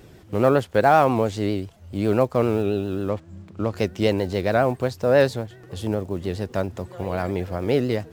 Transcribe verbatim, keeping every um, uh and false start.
No nos lo esperábamos y, y uno con lo, lo que tiene, llegar a un puesto de esos, es enorgullecerse tanto como a mi familia.